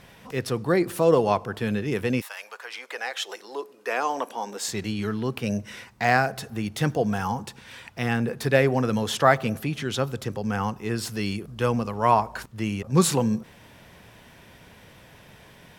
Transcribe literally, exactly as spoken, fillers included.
It's a great photo opportunity, if anything, because you can actually look down upon the city. You're looking at the Temple Mount. And today, one of the most striking features of the Temple Mount is the Dome of the Rock. The Muslim